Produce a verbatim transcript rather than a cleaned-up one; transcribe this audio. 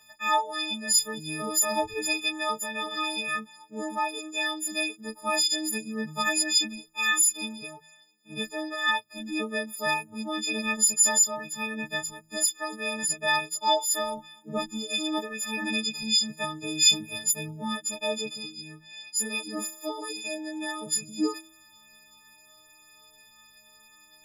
All kindness for you is that you're taking notes on who I am. You're writing down today the questions that your advisor should be asking you. And if they're not, then be a red flag. We want you to have a successful retirement. That's what this program is about. It's also what the aim of the Retirement Education Foundation is. They want to educate you so that you're fully in the know. So you